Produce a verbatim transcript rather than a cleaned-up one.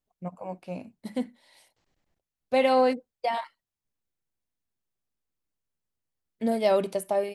¿no? Como que, pero ya, no, ya ahorita está